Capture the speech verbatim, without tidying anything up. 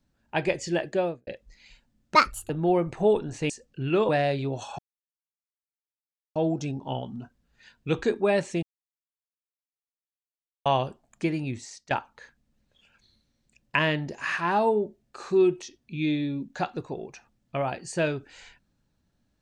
I get to let go of it. That's the more important thing. Look where you're holding on. Look at where things are getting you stuck. And how could you cut the cord? All right. So